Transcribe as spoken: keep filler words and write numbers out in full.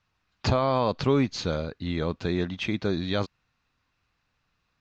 Ta, o trójce i o tej elicie i to ja